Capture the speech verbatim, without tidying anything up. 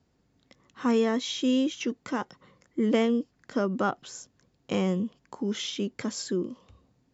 Hiyashi Chuka Lamb Kebabs and Kushikatsu